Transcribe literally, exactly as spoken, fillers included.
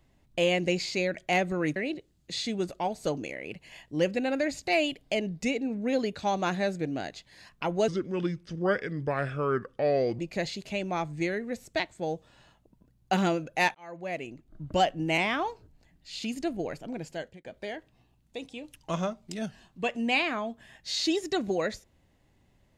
and they shared everything. She was also married, lived in another state, and didn't really call my husband much. I wasn't really threatened by her at all because she came off very respectful um, at our wedding. But now she's divorced. I'm going to start pick up there. Thank you. Uh-huh. Yeah. But now she's divorced.